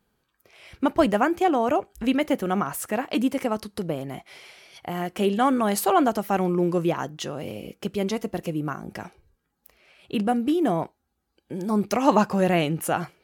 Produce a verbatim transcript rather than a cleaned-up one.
Ma poi davanti a loro vi mettete una maschera e dite che va tutto bene, eh, che il nonno è solo andato a fare un lungo viaggio e che piangete perché vi manca. Il bambino non trova coerenza